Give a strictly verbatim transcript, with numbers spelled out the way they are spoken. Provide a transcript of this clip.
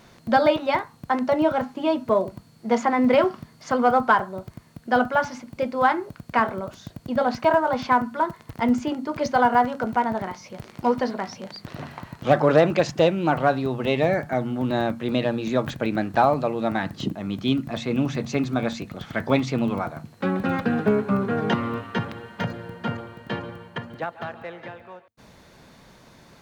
d'Alella, Antonio García i Pou, de Sant Andreu, Salvador Pardo, de la plaça Tetuán, Carlos, i de l'esquerra de l'Eixample, en Cinto, que és de la ràdio Campana de Gràcia. Moltes gràcies. Recordem que estem a Ràdio Obrera amb una primera emissió experimental de l'u de maig, emitint a cent u coma set-cents megacicles, freqüència modulada.